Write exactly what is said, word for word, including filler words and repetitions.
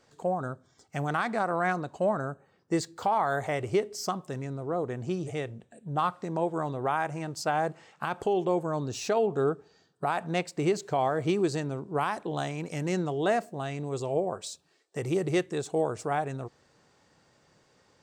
corner. And when I got around the corner, this car had hit something in the road and he had knocked him over on the right-hand side. I pulled over on the shoulder right next to his car. He was in the right lane, and in the left lane was a horse that he had hit this horse right in the